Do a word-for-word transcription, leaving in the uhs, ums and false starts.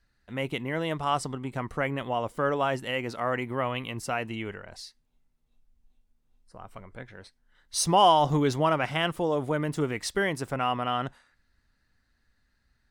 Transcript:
make it nearly impossible to become pregnant while a fertilized egg is already growing inside the uterus. That's a lot of fucking pictures. Small, who is one of a handful of women to have experienced the phenomenon,